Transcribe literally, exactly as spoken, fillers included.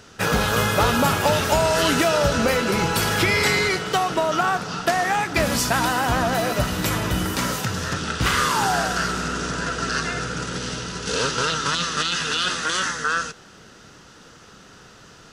ママお嫁にきっともらってあげるさ。